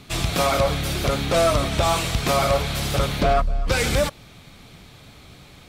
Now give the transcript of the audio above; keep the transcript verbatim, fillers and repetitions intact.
They never